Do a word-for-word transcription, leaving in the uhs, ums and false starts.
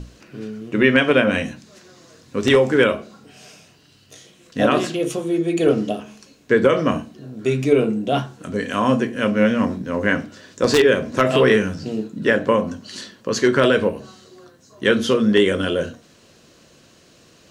Mm. Du blir med på det med. Och till åker vi då? Ja, det, det får vi begrunda. Bedöma? Begrunda. Ja, det, ja, ja, ja okej. Där ser vi. Tack för er mm. hjälp. Vad ska vi kalla det på? Jönssonligan eller?